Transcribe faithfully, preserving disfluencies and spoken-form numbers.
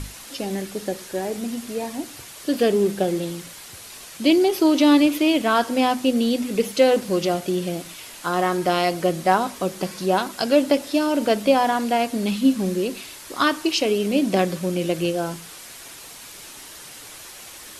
Channel को subscribe नहीं किया है तो ज़रूर कर लें। दिन में सो जाने से रात में आपकी नींद डिस्टर्ब हो जाती है। आरामदायक गद्दा और तकिया, अगर तकिया और गद्दे आरामदायक नहीं होंगे तो आपके शरीर में दर्द होने लगेगा।